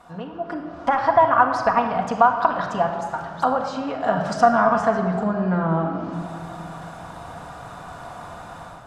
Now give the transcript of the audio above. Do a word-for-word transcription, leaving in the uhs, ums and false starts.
ممكن تاخذها العروس بعين الاعتبار قبل اختيار فستان العروس؟ اول شيء فستان العروس لازم يكون